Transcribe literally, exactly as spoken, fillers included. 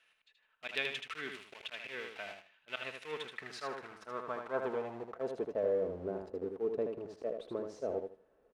I don't approve of what I hear of her, and I have thought of consulting some of my brethren in the presbyterial matter before taking steps myself.